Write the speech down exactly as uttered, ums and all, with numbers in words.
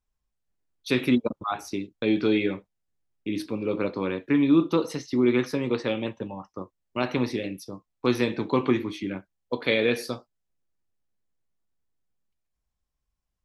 Cerchi di calmarsi, t'aiuto io, gli risponde l'operatore. Prima di tutto, si assicuri che il suo amico sia realmente morto. Un attimo di silenzio. Poi si sente un colpo di fucile. Ok, adesso?